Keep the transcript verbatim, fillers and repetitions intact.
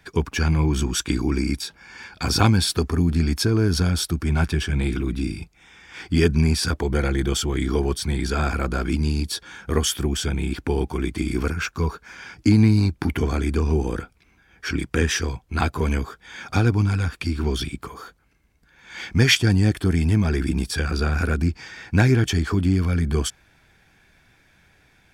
občanov z úzkých ulíc a za mesto prúdili celé zástupy natešených ľudí. Jedni sa poberali do svojich ovocných záhrad a viníc, roztrúsených po okolitých vrškoch, iní putovali do hôr. Šli pešo, na koňoch alebo na ľahkých vozíkoch. Mešťania, ktorí nemali vinice a záhrady, najradšej chodievali do